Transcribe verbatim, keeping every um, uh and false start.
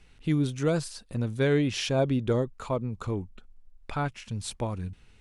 He was dressed in a very shabby dark cotton coat, patched and spotted.